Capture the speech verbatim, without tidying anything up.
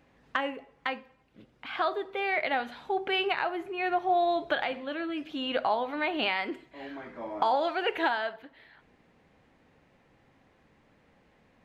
I, I held it there and I was hoping I was near the hole, but I literally peed all over my hand. Oh my god. All over the cup.